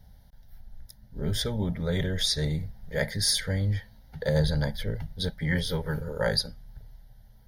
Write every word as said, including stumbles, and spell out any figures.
Russo would later say, Jack is strange as an actor, disappears over the horizon.